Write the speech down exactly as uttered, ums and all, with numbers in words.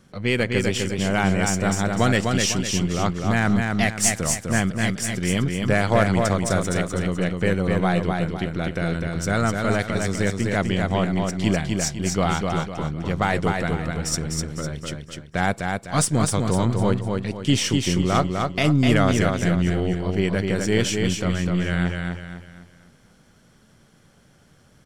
A védekezésüknél ránéztem, hát van egy kis shooting luck, nem extra, nem extrém, de harminchat százalékkal dobják például a wide open triplát ellen az ellenfelek, ez azért inkább ilyen harminckilenc liga átlag van, ugye wide open beszélni, felejtsük. Tehát azt mondhatom, hogy egy kis shooting luck ennyire azért nem jó a védekezés, mint amennyire